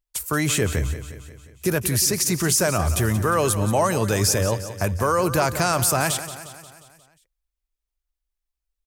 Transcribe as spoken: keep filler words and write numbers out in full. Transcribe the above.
Free shipping. Get up to sixty percent off during Burrow's Memorial Day sale at burrow dot com slash